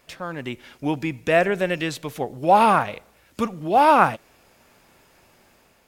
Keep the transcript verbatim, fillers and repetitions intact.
eternity will be better than it is before. Why? But why?